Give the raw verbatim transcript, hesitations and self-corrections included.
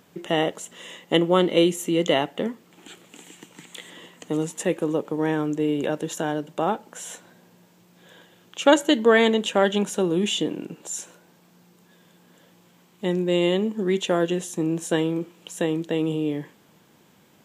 packs and one A C adapter. And let's take a look around the other side of the box. Trusted brand and charging solutions. And then recharges in the same same thing here.